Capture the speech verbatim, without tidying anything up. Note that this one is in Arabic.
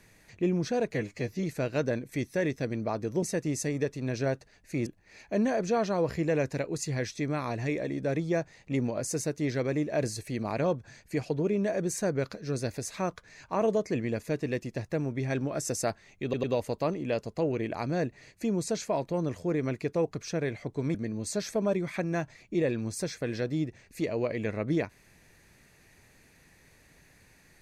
للمشاركة الكثيفة غدا في الثالثة من بعد ضمسة سيدة النجاة في النائب جعجع، وخلال ترأسها اجتماع الهيئة الإدارية لمؤسسة جبل الأرز في معراب في حضور النائب السابق جوزيف إسحاق، عرضت للملفات التي تهتم بها المؤسسة، إضافة إلى تطور الأعمال في مستشفى أنطوان الخوري ملك طوق بشر الحكومي من مستشفى مار يوحنا إلى المستشفى الجديد في أوائل الربيع.